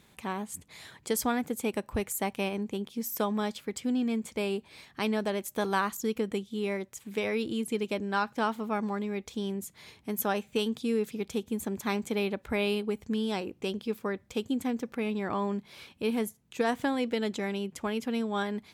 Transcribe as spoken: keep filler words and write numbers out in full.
Just wanted to take a quick second and thank you so much for tuning in today. I know that it's the last week of the year. It's very easy to get knocked off of our morning routines. And so I thank you if you're taking some time today to pray with me. I thank you for taking time to pray on your own. It has definitely been a journey. twenty twenty-one